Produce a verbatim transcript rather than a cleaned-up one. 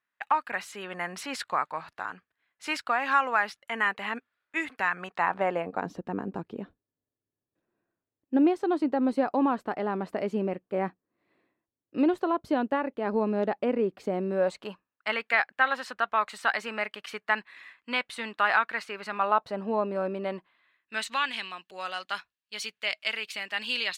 ja aggressiivinen siskoa kohtaan. Sisko ei haluaisi enää tehdä yhtään mitään veljen kanssa tämän takia. No minä sanoisin tämmöisiä omasta elämästä esimerkkejä. Minusta lapsia on tärkeää huomioida erikseen myöskin. Eli tällaisessa tapauksessa esimerkiksi tämän nepsyn tai aggressiivisemman lapsen huomioiminen myös vanhemman puolelta ja sitten erikseen tämän